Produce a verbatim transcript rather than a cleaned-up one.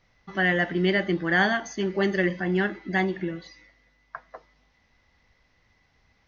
Para la primera temporada se encuentra el español Dani Clos.